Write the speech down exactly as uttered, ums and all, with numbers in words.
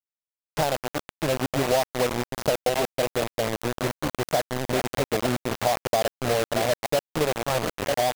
kind of, you know, we walk away, we start overthinking things, we decide to maybe take a week and talk about it more, and I had that little time to talk